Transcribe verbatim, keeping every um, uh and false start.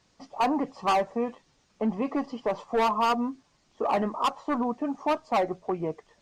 ist angezweifelt, entwickelt sich das Vorhaben zu einem absoluten Vorzeigeprojekt.